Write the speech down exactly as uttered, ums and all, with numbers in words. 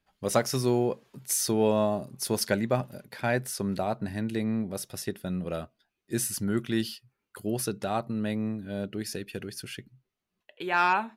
Was sagst du so zur, zur Skalierbarkeit, zum Datenhandling? Was passiert, wenn, oder ist es möglich, große Datenmengen äh, durch Zapier durchzuschicken? Ja,